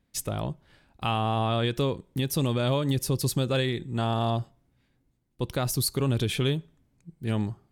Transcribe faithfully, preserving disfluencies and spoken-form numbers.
style. A je to něco nového, něco, co jsme tady na podcastu skoro neřešili, jenom